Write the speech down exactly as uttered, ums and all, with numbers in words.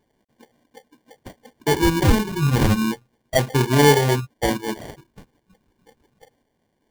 It reminded him of the world on the land.